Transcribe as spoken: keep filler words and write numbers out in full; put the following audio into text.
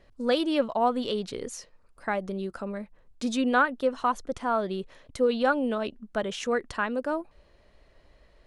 "Lady of all the ages," cried the newcomer, "did you not give hospitality to a young knight but a short time ago?"